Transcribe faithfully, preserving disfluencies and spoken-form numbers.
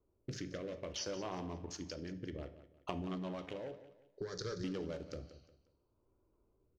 i ficar la parcel·la amb aprofitament privat, amb una nova clau quatre d'illa oberta.